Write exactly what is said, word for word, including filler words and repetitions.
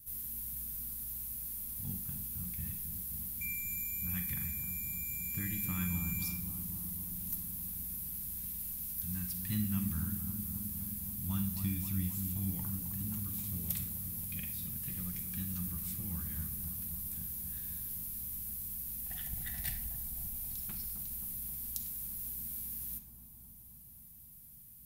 Open. Okay. That guy. thirty-five ohms. And that's pin number one, two, three, four. Pin number four. Okay, so we take a look at pin number four here.